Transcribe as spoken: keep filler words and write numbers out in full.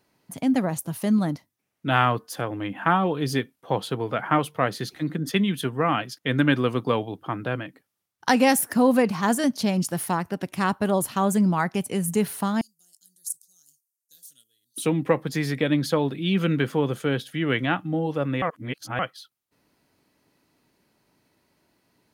in the rest of Finland. Now tell me, how is it possible that house prices can continue to rise in the middle of a global pandemic? I guess COVID hasn't changed the fact that the capital's housing market is defined by undersupply. Some properties are getting sold even before the first viewing at more than the price.